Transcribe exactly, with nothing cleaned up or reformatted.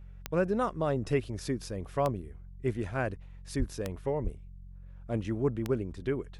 Well, I did not mind taking soothsaying from you, if you had soothsaying for me, and you would be willing to do it.